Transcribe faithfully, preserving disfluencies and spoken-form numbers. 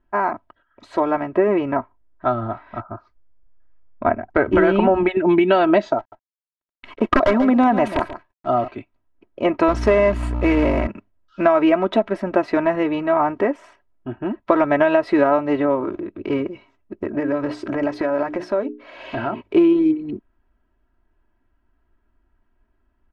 Ah, solamente de vino. Ajá, ajá. Bueno, pero, pero y... es como un vino, un vino de mesa. Es, es un vino de mesa. Ah, ok. Entonces, eh, no había muchas presentaciones de vino antes, uh-huh. por lo menos en la ciudad donde yo, eh, de, de, de, de la ciudad de la que soy. Ajá. Y